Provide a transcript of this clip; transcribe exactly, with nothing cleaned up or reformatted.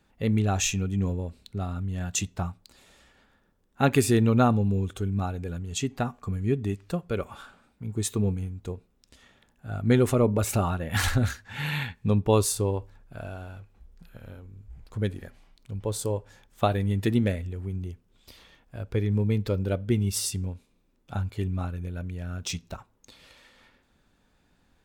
e mi lascino di nuovo la mia città. Anche se non amo molto il mare della mia città, come vi ho detto, però in questo momento uh, me lo farò bastare. Non posso, uh, uh, come dire, non posso fare niente di meglio, quindi uh, per il momento andrà benissimo anche il mare della mia città.